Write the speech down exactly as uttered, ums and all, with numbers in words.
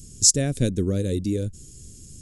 The staff had the right idea.